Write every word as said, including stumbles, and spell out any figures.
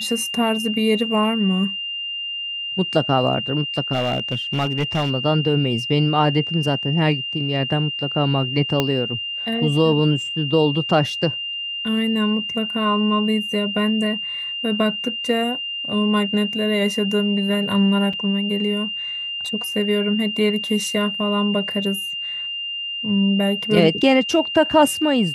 çarşısı tarzı bir yeri var mı? Mutlaka vardır, mutlaka vardır. Magnet almadan dönmeyiz. Benim adetim zaten her gittiğim yerden mutlaka magnet alıyorum. Evet, Buzdolabının üstü doldu taştı. aynen mutlaka almalıyız ya. Ben de ve baktıkça o magnetlere yaşadığım güzel anılar aklıma geliyor. Çok seviyorum. Hediyelik eşya falan bakarız. Hmm, belki böyle. Evet, gene çok da kasmayız